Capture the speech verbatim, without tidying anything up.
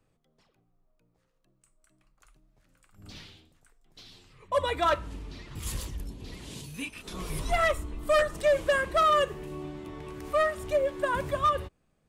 Oh my god! Victory! Yes! First game back on! First game back on!